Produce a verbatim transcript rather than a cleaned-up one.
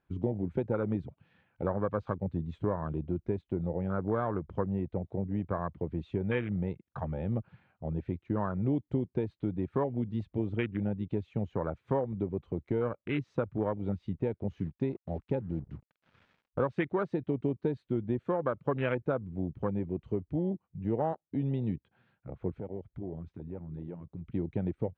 secondes, vous le faites à la maison. Alors, on ne va pas se raconter d'histoire, hein. Les deux tests n'ont rien à voir, le premier étant conduit par un professionnel, mais quand même, en effectuant un auto-test d'effort, vous disposerez d'une indication sur la forme de votre cœur et ça pourra vous inciter à consulter en cas de doute. Alors, c'est quoi cet autotest d'effort? Bah, première étape, vous prenez votre pouls durant une minute. Alors, il faut le faire au repos, hein, c'est-à-dire en n'ayant accompli aucun effort